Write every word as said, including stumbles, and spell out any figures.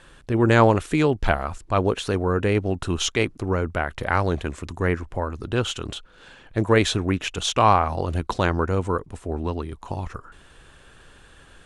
They were now on a field path by which they were able to escape the road back to Allington for the greater part of the distance, and Grace had reached a stile and had clambered over it before Lily had caught her.